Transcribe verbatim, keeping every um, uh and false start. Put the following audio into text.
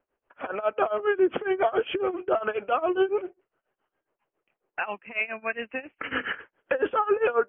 And I don't really think I should have done it, darling. Okay, and what is this? It's a little